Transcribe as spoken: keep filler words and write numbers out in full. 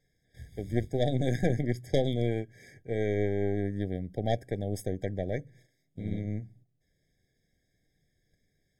wirtualny, wirtualny yy, nie wiem, pomadkę na usta i tak dalej. Mm.